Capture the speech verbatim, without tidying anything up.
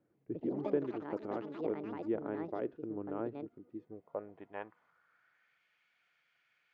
Durch die Umstände des Vertrags wollten wir einen weiteren Monarchen von diesem Kontinent